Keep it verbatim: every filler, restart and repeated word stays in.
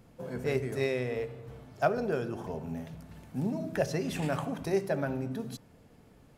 Este, hablando de Duhovne, ¿nunca se hizo un ajuste de esta magnitud?